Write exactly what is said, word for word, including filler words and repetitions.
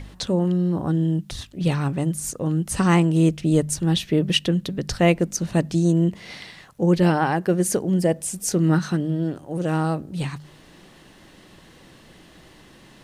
Und ja, wenn es um Zahlen geht, wie jetzt zum Beispiel bestimmte Beträge zu verdienen oder gewisse Umsätze zu machen oder ja,